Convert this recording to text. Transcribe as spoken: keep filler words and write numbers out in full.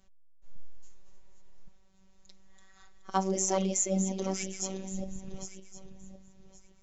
А вы с Алисой не дружите?